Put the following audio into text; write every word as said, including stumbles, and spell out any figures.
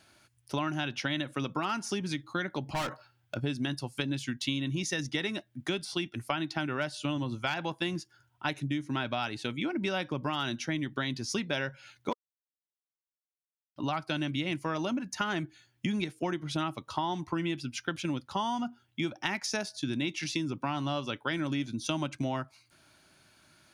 to learn how to train it. For LeBron, sleep is a critical part of his mental fitness routine. And he says getting good sleep and finding time to rest is one of the most valuable things I can do for my body. So if you want to be like LeBron and train your brain to sleep better, go Locked On N B A. And for a limited time, you can get forty percent off a Calm premium subscription. With Calm, you have access to the nature scenes LeBron loves, like rain or leaves, and so much more.